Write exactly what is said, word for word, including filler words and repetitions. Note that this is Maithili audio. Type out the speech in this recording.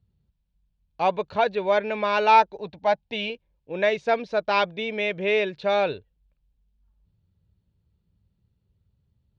अबखज़ वर्णमालाक उत्पत्ति उन्नैसम शताब्दीमे भेल छल।